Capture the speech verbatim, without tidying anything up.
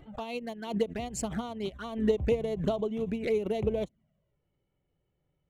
Bay na nadepensahan ni Andy Perez W B A regular